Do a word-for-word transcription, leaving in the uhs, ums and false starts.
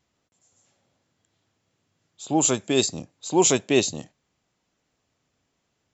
слушать песни слушать песни